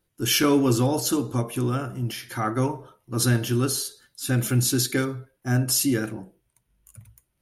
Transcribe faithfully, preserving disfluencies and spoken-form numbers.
The show was also popular in Chicago, Los Angeles, San Francisco, and Seattle.